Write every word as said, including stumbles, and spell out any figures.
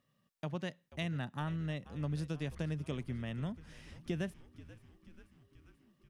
Οπότε, ένα, αν νομίζετε ότι αυτό είναι δικαιολογημένο. Και δεύτερον.